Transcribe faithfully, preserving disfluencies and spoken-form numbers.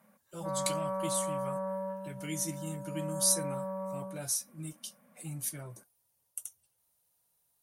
Lors du Grand Prix suivant, le Brésilien Bruno Senna remplace Nick Heidfeld.